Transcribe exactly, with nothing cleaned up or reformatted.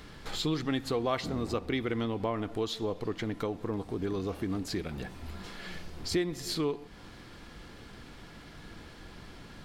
Službenica ovlaštena za privremeno obavljanje poslova pročelnika upravnog odjela za financiranje. Sjednici su